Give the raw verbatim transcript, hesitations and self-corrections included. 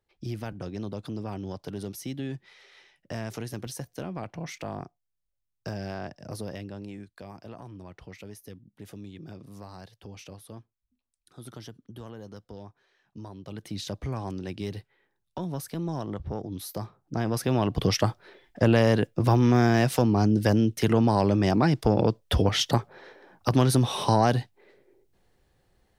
i hverdagen, og da kan det være noe at det liksom, si du eh, for eksempel setter deg hver torsdag, eh, altså en gang i uka, eller annen hver torsdag, hvis det blir for mye med hver torsdag også, og så kanskje du allerede på mandag eller tirsdag planlegger, å, hva skal jeg male på onsdag? Nei, hva skal jeg male på torsdag? Eller hva om jeg får meg en venn til å male med meg på torsdag? At man liksom har